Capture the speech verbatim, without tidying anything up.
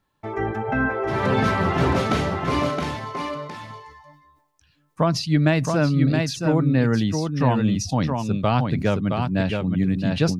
France, you made France, some you made extraordinarily, some extraordinarily strong, strong points about points the government about of national unity. National just